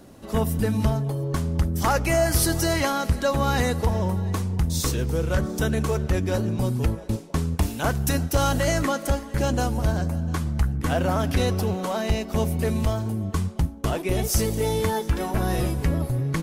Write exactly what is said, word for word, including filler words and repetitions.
كفتما فاجست يا دوايكو سبرتني قد قلمكو نتنتاني متكنما كراكتو واي كفتما فاجست يا دوايكو